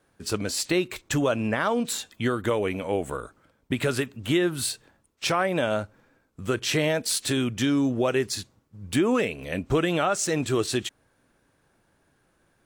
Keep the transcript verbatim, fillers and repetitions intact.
It's a mistake to announce you're going over because it gives China the chance to do what it's doing and putting us into a situation.